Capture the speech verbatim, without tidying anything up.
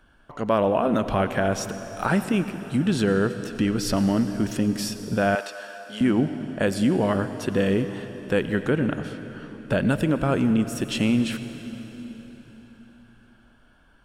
talk about a lot in the podcast, I think you deserve to be with someone who thinks that you, as you are today, that you're good enough, that nothing about you needs to change